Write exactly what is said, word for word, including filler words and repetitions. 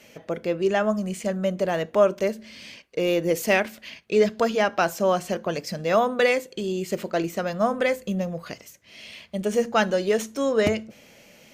porque Billabong inicialmente era deportes, eh, de surf, y después ya pasó a ser colección de hombres y se focalizaba en hombres y no en mujeres. Entonces cuando yo estuve